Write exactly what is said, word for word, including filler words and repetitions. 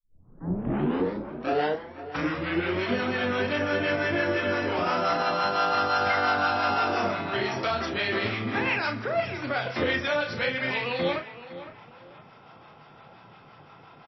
Crazy about you, baby.